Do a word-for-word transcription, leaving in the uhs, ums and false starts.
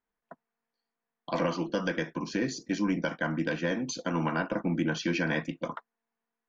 El resultat d'aquest procés és un intercanvi de gens anomenat recombinació genètica.